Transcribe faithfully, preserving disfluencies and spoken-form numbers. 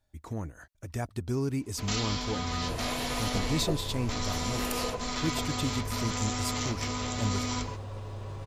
Corner. Adaptability is more important than ever. When conditions change without notice, quick strategic thinking is crucial. And with